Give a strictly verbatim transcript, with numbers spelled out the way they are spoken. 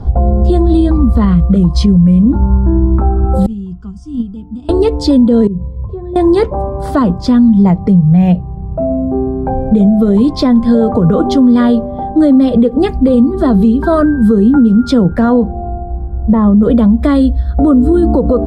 thiêng liêng và đầy trìu mến. Vì có gì đẹp đẽ nhất trên đời, thiêng liêng nhất phải chăng là tình mẹ? Đến với trang thơ của Đỗ Trung Lai, người mẹ được nhắc đến và ví von với miếng trầu cau. Bao nỗi đắng cay, buồn vui của cuộc